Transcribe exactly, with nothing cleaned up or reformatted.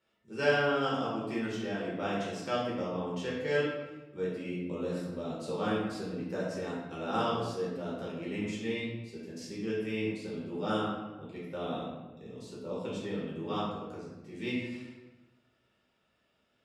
זה היה הרוטינה שלי היה מבית שהזכרתי ב-ארבע מאות שקל, והייתי הולך בצהריים, עושה מדיטציה על ההר, עושה את התרגילים שלי, עושה את הסיגרטים, עושה מדורה, מדליק את ה... עושה את האוכל שלי על מדורה, הכל כזה טבעי.